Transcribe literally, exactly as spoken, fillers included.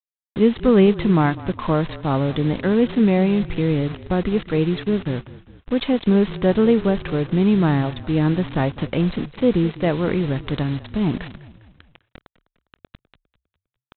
It is believed to mark the course followed in the early Sumerian period by the Euphrates River, which has moved steadily westward many miles beyond the sites of ancient cities that were erected on its banks.